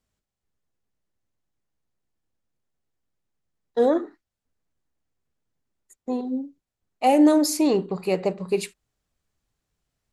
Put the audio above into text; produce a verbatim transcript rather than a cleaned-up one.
Hã? Sim. É, não, sim, porque até porque, tipo,